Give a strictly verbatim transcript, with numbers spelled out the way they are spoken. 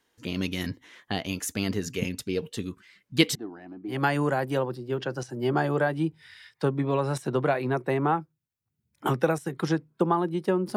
game again uh, and expand his game to be able to get to the rim. And be... Nemajú radi, alebo tie dievčatá sa nemajú radi. To by bola zase dobrá iná téma. Ale teraz akože to malé dieťa, on sa